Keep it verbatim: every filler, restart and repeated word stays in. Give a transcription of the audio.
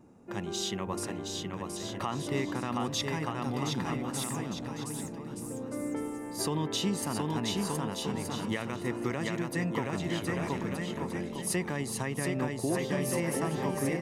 かに忍ばせに忍ばせ官邸から持ち帰ったものがその小さな種がやがてブラジル全国に広がり世界最大のコーヒー生産国へ